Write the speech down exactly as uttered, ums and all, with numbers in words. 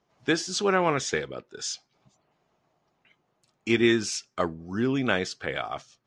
this is what I want to say about this. It is a really nice payoff.